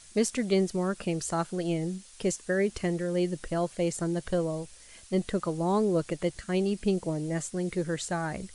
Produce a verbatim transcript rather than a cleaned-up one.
Mister Dinsmore came softly in, kissed very tenderly the pale face on the pillow, then took a long look at the tiny pink one nestling to her side.